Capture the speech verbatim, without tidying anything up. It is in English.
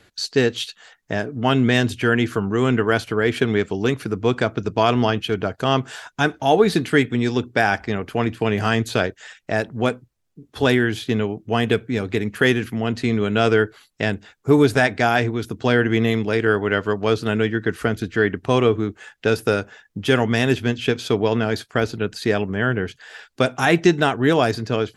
stitched at one man's journey from ruin to restoration. We have a link for the book up at the bottom line show dot com. I'm always intrigued when you look back, you know, twenty twenty hindsight, at what players, you know, wind up, you know, getting traded from one team to another, and who was that guy who was the player to be named later or whatever it was. And I know you're good friends with Jerry DiPoto, who does the general management shift so well now. He's the president of the Seattle Mariners. But I did not realize until I was